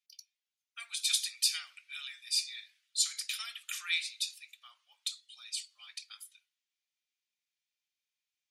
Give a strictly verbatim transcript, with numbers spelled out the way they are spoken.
I was just in town earlier this year, so it's kind of crazy to think about what took place right after.